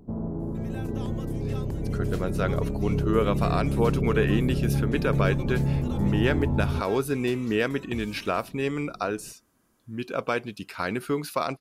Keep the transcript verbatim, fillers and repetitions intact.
Jetzt könnte man sagen, aufgrund höherer Verantwortung oder ähnliches für Mitarbeitende mehr mit nach Hause nehmen, mehr mit in den Schlaf nehmen als Mitarbeitende, die keine Führungsverantwortung